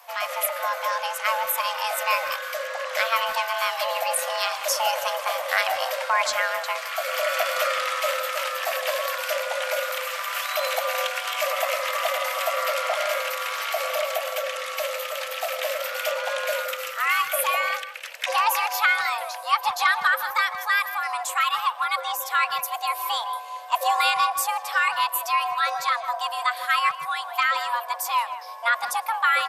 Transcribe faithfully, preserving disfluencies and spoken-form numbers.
My physical abilities, I would say, is very good. I haven't given them any reason yet to think that I'm a poor challenger. Alright, Sarah. Here's your challenge. You have to jump off of that platform and try to hit one of these targets with your feet. If you land in two targets during one jump, they'll give you the higher point value of the two, not the two combined.